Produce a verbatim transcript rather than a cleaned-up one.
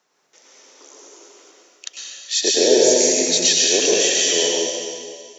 сериал феникс четвертый сезон